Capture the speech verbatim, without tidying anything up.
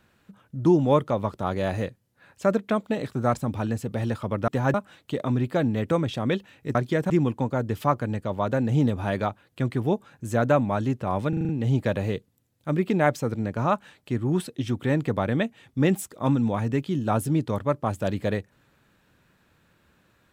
Do more का वक्त आ गया है। सदर ट्रंप ने इख्तिदार संभालने से पहले खबरदार किया कि अमेरिका नेटो में शामिल किया था मुल्कों का दिफा करने का वादा नहीं निभाएगा क्योंकि वो ज्यादा माली तावन नहीं कर रहे। अमेरिकी नायब सदर ने कहा कि रूस यूक्रेन के बारे में मिन्स्क अमन मुआहदे की लाजमी तौर पर पासदारी करे।